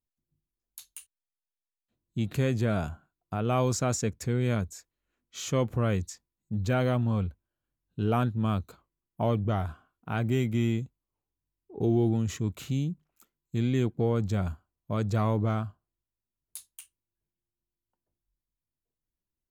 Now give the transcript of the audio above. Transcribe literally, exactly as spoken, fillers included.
Ikeja, Alausa Secretariat, Shoprite, Jara Mall, Landmark, Ọgbà, Agége, Òwòrò-Ṣòkí, Ilé-epo ọjà, Ọjà Ọba.